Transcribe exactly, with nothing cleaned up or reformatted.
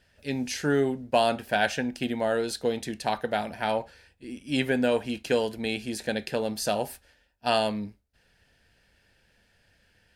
In true Bond fashion, Kidimaru is going to talk about how even though he killed me, he's going to kill himself. Um,